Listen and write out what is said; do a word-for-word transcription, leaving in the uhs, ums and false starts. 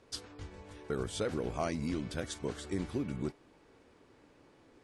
There are several high-yield textbooks included with